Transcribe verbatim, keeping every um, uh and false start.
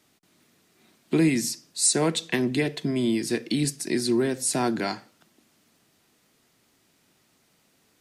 Please search and get me The East is Red saga.